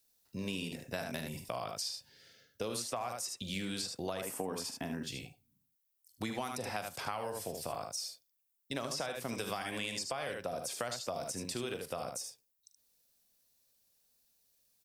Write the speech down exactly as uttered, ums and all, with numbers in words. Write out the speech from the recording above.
need that many thoughts. Those thoughts use life force energy. We want to have powerful thoughts. You know, aside from divinely inspired thoughts, fresh thoughts, intuitive thoughts.